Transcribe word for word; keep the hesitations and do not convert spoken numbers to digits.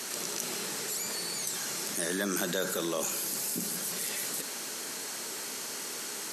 اعلم هداك الله.